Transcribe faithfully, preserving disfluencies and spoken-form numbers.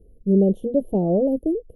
You mentioned a fowl, I think?